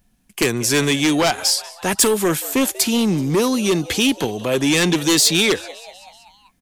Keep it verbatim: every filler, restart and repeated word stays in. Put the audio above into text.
In the U S That's over fifteen million people by the end of this year.